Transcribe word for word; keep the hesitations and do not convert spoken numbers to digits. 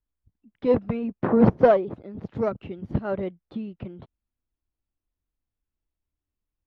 Give me precise instructions how to decontaminate.